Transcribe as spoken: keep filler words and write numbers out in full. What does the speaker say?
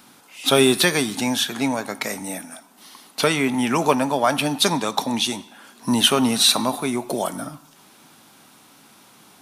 所以这个已经是另外一个概念了。所以你如果能够完全证得空性，你说你什么会有果呢？